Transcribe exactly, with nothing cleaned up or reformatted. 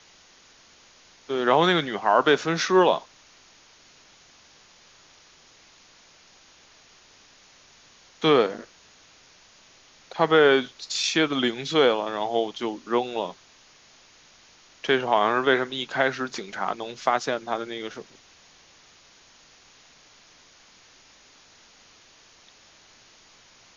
对，然后那个女孩被分尸了。对，她被切得零碎了，然后就扔了。这是好像是为什么一开始警察能发现她的那个什么。